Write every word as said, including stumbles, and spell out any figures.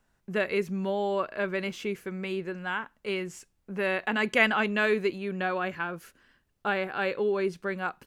that is more of an issue for me than that is the, and again, I know that you know I have, I, I always bring up